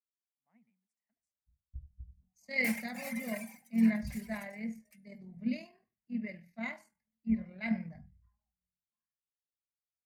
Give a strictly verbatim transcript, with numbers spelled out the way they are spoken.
Se desarrolló en las ciudades de Dublín y Belfast, Irlanda.